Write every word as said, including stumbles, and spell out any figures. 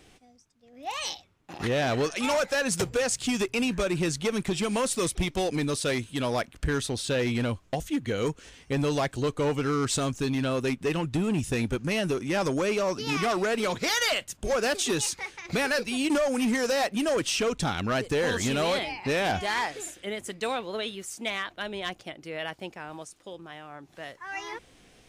chose to do it. Yeah, well, you know what? That is the best cue that anybody has given, because, you know, most of those people, I mean, they'll say, you know, like Pierce will say, you know, off you go, and they'll, like, look over there or something, you know, they, they don't do anything. But, man, the, yeah, the way y'all, yeah. y'all ready, y'all hit it! Boy, that's just, man, that, you know, when you hear that, you know it's showtime right there, you know it? Yeah. It does, and it's adorable, the way you snap. I mean, I can't do it. I think I almost pulled my arm, but... How are you?